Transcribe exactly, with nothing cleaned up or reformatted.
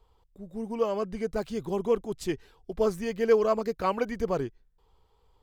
কুকুরগুলো আমার দিকে তাকিয়ে গড়গড় করছে। ওপাশ দিয়ে গেলে ওরা আমাকে কামড়ে দিতে পারে।